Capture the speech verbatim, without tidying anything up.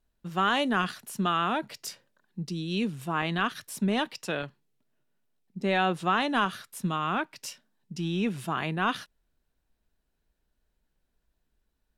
Weihnachtsmarkt, die Weihnachtsmärkte. Der Weihnachtsmarkt, die Weihnacht